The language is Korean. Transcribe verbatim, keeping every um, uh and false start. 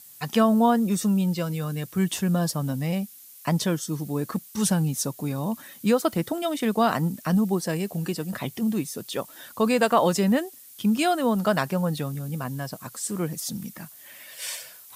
나경원, 유승민 전 의원의 불출마 선언에 안철수 후보의 급부상이 있었고요. 이어서 대통령실과 안, 안 후보 사이에 공개적인 갈등도 있었죠. 거기에다가 어제는 김기현 의원과 나경원 전 의원이 만나서 악수를 했습니다.